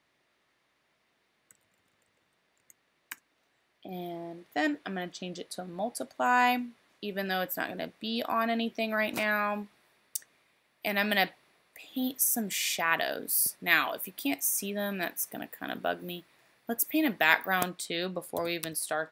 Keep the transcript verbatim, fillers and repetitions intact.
And then I'm going to change it to multiply, even though it's not going to be on anything right now. And I'm going to paint some shadows. Now, if you can't see them, that's going to kind of bug me. Let's paint a background too before we even start